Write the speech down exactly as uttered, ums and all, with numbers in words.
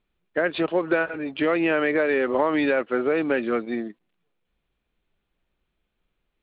گرچه خب در جایی هم اگر ابهامی در فضای مجازی